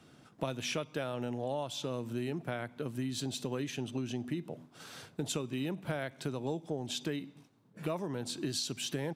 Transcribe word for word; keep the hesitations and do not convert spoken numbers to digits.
by the shutdown and loss of the impact of these installations losing people. And so the impact to the local and state governments is substantial.